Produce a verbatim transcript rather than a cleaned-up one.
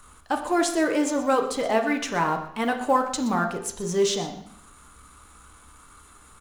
Of course, there is a rope to every trap and a cork to mark its position.